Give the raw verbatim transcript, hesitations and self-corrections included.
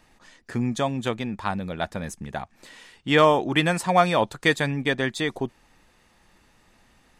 긍정적인 반응을 나타냈습니다. 이어 우리는 상황이 어떻게 전개될지 곧